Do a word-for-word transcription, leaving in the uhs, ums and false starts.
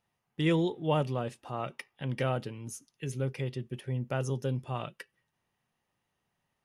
Beale Wildlife Park and Gardens is located between Basildon Park.